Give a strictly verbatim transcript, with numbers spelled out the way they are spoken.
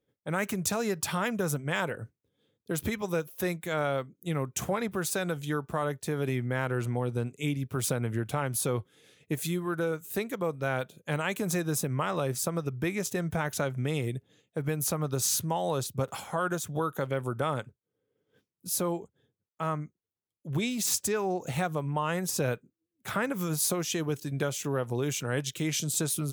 And I can tell you time doesn't matter. There's people that think, uh, you know, twenty percent of your productivity matters more than eighty percent of your time. So if you were to think about that, and I can say this in my life, some of the biggest impacts I've made have been some of the smallest but hardest work I've ever done. So um, we still have a mindset kind of associated with the Industrial Revolution. Our education systems